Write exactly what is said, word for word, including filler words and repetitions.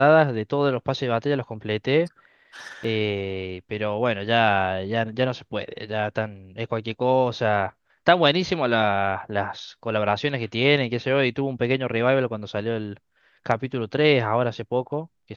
de todos los pases de batalla los completé. Eh, pero bueno, ya, ya, ya no se puede, ya están, es cualquier cosa. Están buenísimas la- las colaboraciones que tienen, qué sé yo, y tuvo un pequeño revival cuando salió el capítulo tres ahora hace poco, que